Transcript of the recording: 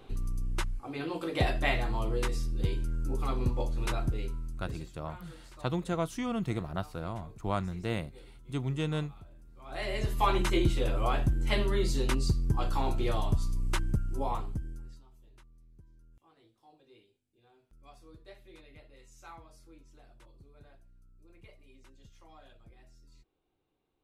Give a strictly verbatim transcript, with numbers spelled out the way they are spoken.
I mean, I'm not gonna get a bed, am I, realistically? What kind of unboxing would that be? 가 되겠죠. 자동차가 수요는 되게 많았어요. 좋았는데 이제 문제는 Here's a funny t-shirt, right? ten reasons I can't be asked. One. It's nothing. Funny, comedy, you know? Right, so we're definitely gonna get this sour sweets letterbox. We're gonna we're gonna get these and just try them, I guess.